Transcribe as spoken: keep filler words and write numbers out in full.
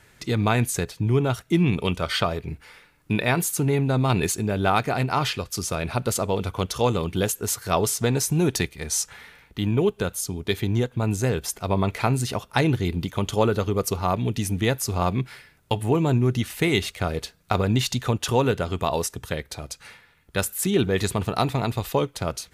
ihr Mindset nur nach innen unterscheiden. Ein ernstzunehmender Mann ist in der Lage, ein Arschloch zu sein, hat das aber unter Kontrolle und lässt es raus, wenn es nötig ist. Die Not dazu definiert man selbst, aber man kann sich auch einreden, die Kontrolle darüber zu haben und diesen Wert zu haben, obwohl man nur die Fähigkeit, aber nicht die Kontrolle darüber ausgeprägt hat. Das Ziel, welches man von Anfang an verfolgt hat,